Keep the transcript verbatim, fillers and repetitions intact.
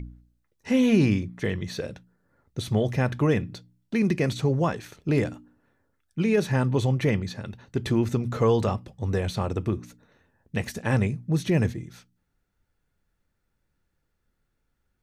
"Hey," Jamie said. The small cat grinned, leaned against her wife, Leah. Leah's hand was on Jamie's hand, the two of them curled up on their side of the booth. Next to Annie was Genevieve.